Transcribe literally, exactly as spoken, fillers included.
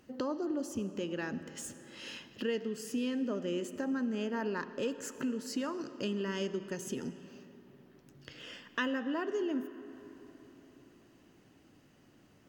todos los integrantes, reduciendo de esta manera la exclusión en la educación. Al hablar de la